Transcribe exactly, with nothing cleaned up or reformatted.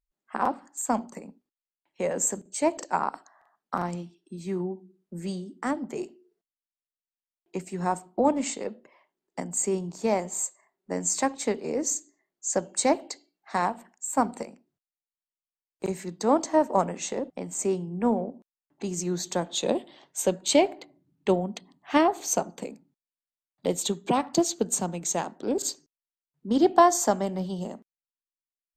have something. Here subject are I, you, we and they. If you have ownership and saying yes, then structure is subject have something. If you don't have ownership and saying no, please use structure subject don't have something. Let's do practice with some examples. मेरे पास समय नहीं है.